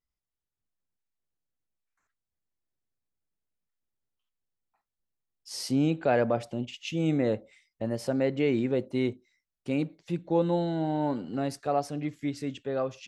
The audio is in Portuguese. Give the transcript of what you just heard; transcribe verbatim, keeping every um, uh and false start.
Sim, cara, é bastante time, é, é nessa média aí, vai ter quem ficou no, na escalação difícil aí de pegar os